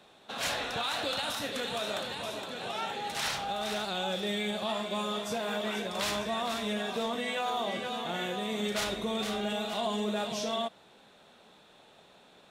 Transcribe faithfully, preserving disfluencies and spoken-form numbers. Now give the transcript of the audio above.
باید دو دست بیاد بالا. علی آقا ترین آقای دنیا، علی بر کل عالم شاه.